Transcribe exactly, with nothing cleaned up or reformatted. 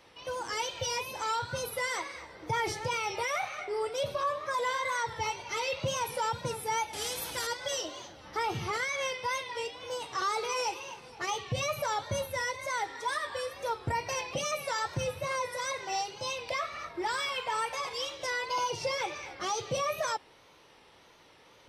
To I P S officer, the standard uniform color of an I P S officer is khaki. I have a gun with me always. I P S officers' job is to protect. I P S officers are maintain the law and order in the nation. I P S